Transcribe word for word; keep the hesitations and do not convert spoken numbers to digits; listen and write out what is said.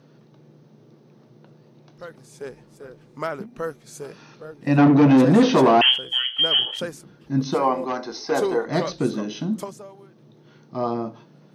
And I'm going to initialize, and so I'm going to set their X position. Uh,